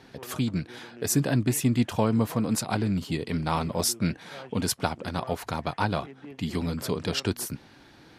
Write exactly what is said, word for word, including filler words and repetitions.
Frieden. Es sind ein bisschen die Träume von uns allen hier im Nahen Osten. Und es bleibt eine Aufgabe aller, die Jungen zu unterstützen.